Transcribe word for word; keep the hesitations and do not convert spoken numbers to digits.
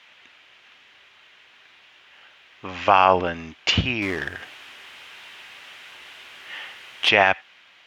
volunteer, Jap